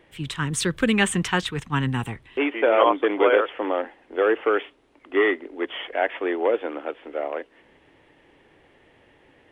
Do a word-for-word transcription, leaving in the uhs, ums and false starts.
a few times for putting us in touch with one another. He's, He's um, awesome been player. with us from our very first gig, which actually was in the Hudson Valley.